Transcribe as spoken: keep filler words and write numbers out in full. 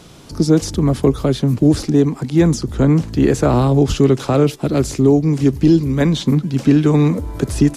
gesetzt, um erfolgreich im Berufsleben agieren zu können. Die S R H Hochschule Calw hat als Slogan: Wir bilden Menschen. Die Bildung bezieht